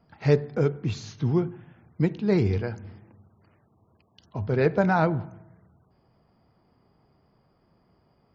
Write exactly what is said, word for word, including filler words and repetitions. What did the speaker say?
hat etwas zu tun mit Lehren. Aber eben auch